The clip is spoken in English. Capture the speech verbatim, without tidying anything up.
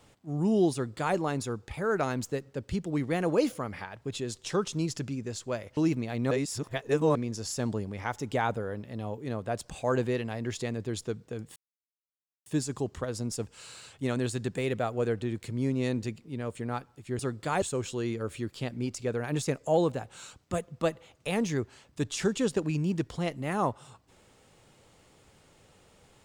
rules or guidelines or paradigms that the people we ran away from had, which is church needs to be this way. Believe me, I know it means assembly and we have to gather and, you know, you know, that's part of it. And I understand that there's the, the physical presence of, you know, and there's a debate about whether to do communion, to, you know, if you're not, if you're a guy socially or if you can't meet together. And I understand all of that. But, but Andrew, the churches that we need to plant now